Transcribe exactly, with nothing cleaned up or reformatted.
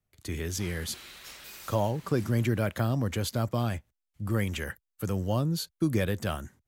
to his ears. Call, click Grainger dot com, or just stop by. Grainger, for the ones who get it done.